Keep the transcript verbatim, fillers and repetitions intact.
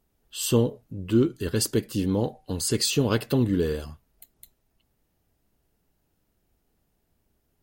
sont de et respectivement en section rectangulaire.